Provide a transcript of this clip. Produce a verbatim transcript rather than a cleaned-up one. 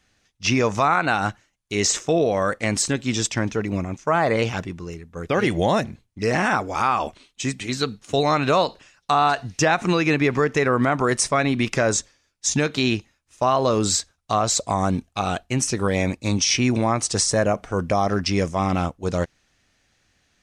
Giovanna is four, and Snooki just turned thirty-one on Friday. Happy belated birthday. thirty-one? Yeah, wow. She's, she's a full-on adult. Uh, definitely going to be a birthday to remember. It's funny because Snooki follows us on uh, Instagram, and she wants to set up her daughter Giovanna with our